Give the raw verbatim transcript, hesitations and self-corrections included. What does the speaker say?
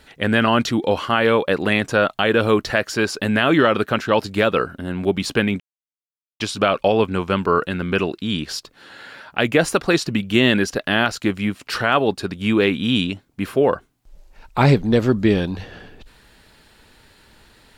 and then on to Ohio, Atlanta, Idaho, Texas, and now you're out of the country altogether, and we'll be spending just about all of November in the Middle East. I guess the place to begin is to ask if you've traveled to the U A E before. I have never been